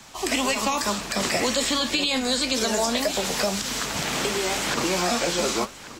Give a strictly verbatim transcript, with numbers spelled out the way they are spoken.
I'm gonna wake up come, come, okay. with the Filipino music in the morning. Yeah.